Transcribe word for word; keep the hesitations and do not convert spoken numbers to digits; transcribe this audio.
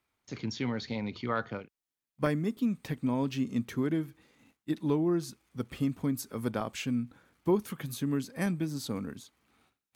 to consumers scanning the Q R code. By making technology intuitive, it lowers the pain points of adoption, both for consumers and business owners.